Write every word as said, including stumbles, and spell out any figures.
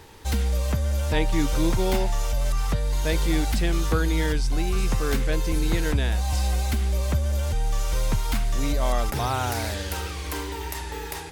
Thank you, Google. Thank you, Tim Berners-Lee, for inventing the internet. We are live.